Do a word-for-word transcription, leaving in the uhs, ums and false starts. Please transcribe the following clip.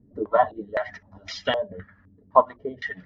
The value left the Standard publication